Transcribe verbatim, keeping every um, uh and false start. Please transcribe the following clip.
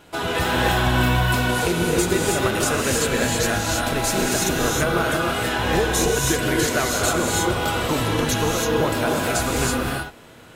El Ministerio del Amanecer de la Esperanza presenta su programa Voz de Restauración con el pastor Juan Carlos Mañana.